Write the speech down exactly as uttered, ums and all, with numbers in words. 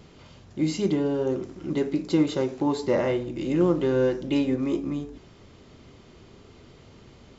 you see the the picture which I post that I you know the day you meet me